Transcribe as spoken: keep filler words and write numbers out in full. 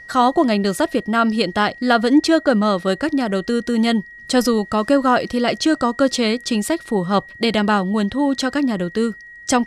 Khó của ngành đường sắt Việt Nam hiện tại là vẫn chưa cởi mở với các nhà đầu tư tư nhân. Cho dù có kêu gọi thì lại chưa có cơ chế, chính sách phù hợp để đảm bảo nguồn thu cho các nhà đầu tư. Trong